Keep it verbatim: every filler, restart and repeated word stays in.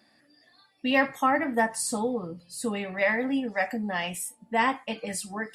We are part of that soul, so we rarely recognize that it is working.